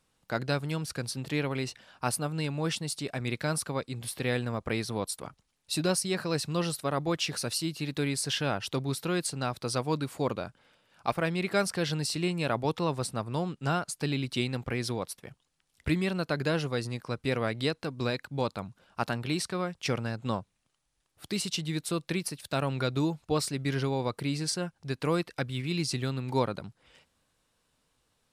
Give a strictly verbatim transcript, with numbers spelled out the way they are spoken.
когда в нем сконцентрировались основные мощности американского индустриального производства. Сюда съехалось множество рабочих со всей территории США, чтобы устроиться на автозаводы Форда. Афроамериканское же население работало в основном на сталелитейном производстве. Примерно тогда же возникла первая гетто Black Bottom, от английского «черное дно». В тысяча девятьсот тридцать втором году, после биржевого кризиса, Детройт объявили зеленым городом.